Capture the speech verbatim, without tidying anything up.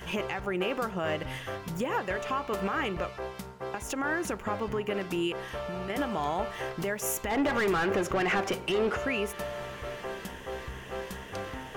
hit every neighborhood, yeah, they're top of mind, but customers are probably going to be minimal. Their spend every month is going to have to increase.